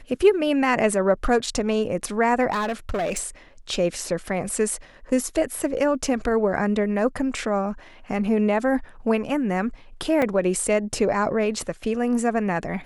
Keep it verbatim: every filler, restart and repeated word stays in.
"If you mean that as a reproach to me, it's rather out of place," chafed Sir Francis, whose fits of ill temper were under no control, and who never, when in them, cared what he said to outrage the feelings of another.